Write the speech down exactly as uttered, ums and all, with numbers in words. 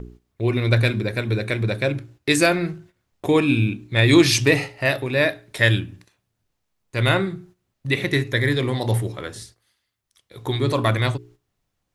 وقول انه ده كلب ده كلب ده كلب ده كلب، اذا كل ما يشبه هؤلاء كلب. تمام. دي حته التجريد اللي هم ضافوها بس. الكمبيوتر بعد ما ياخد